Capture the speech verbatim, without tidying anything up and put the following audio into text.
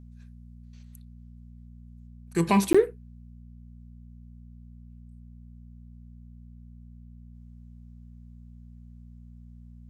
Que penses-tu?